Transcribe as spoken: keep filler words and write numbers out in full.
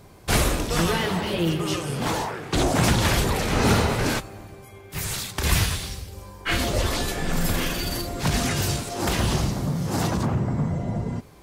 Rampage.